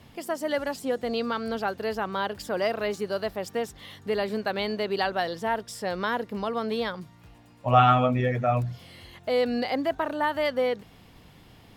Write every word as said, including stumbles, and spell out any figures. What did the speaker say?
Aquesta celebració tenim amb nosaltres a Marc Soler, regidor de festes de l'Ajuntament de Vilalba dels Arcs. Marc, molt bon dia. Hola, bon dia, què tal? Eh, hem de parlar de... de...